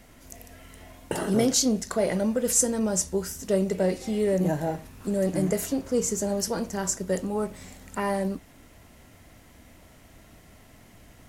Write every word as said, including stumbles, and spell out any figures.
You mentioned quite a number of cinemas, both round about here and uh-huh. you know in, in different places, and I was wanting to ask a bit more. Um,